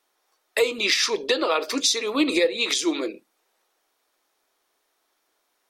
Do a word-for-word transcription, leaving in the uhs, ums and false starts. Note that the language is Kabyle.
Ayen icudden ɣer tuttriwin gar yigzumen.